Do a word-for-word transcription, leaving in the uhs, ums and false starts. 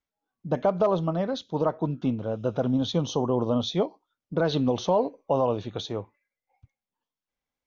De cap de les maneres podrà contindre determinacions sobre ordenació, règim del sòl o de l'edificació.